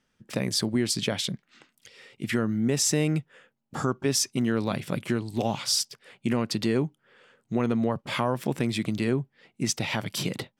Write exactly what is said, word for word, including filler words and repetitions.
thing. It's a weird suggestion. If you're missing purpose in your life, like you're lost, you don't know what to do, one of the more powerful things you can do is to have a kid.